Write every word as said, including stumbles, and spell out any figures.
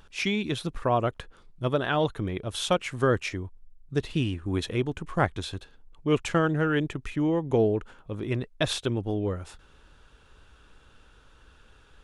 She is the product of an alchemy of such virtue that he who is able to practice it will turn her into pure gold of inestimable worth.